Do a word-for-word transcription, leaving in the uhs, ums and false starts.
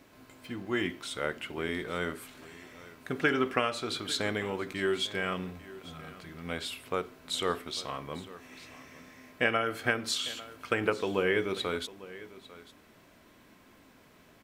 few weeks, actually. I've completed the process of sanding all the gears down uh, to get a nice flat surface on them. And I've hence cleaned up the lathe as I